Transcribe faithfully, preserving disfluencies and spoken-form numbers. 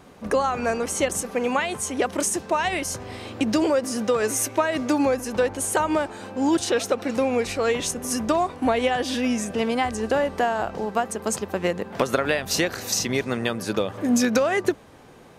Главное, оно в сердце, понимаете? Я просыпаюсь и думаю дзюдо, я засыпаю и думаю дзюдо. Это самое лучшее, что придумывает человечество. Дзюдо – моя жизнь. Для меня дзюдо – это улыбаться после победы. Поздравляем всех с Всемирным днем дзюдо. Дзюдо – это